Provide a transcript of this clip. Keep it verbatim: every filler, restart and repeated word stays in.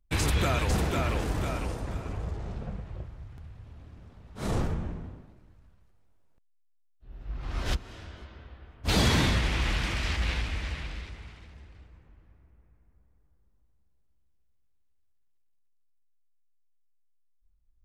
Battle, battle, battle.